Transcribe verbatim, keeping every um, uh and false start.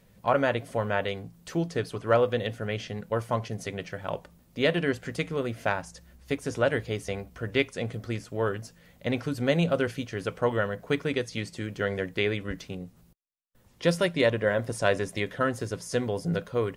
Automatic formatting, tooltips with relevant information, or function signature help. The editor is particularly fast, fixes letter casing, predicts and completes words, and includes many other features a programmer quickly gets used to during their daily routine. Just like the editor emphasizes the occurrences of symbols in the code,